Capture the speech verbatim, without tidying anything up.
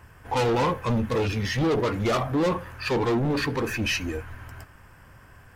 Cola amb precisió variable sobre una superfície.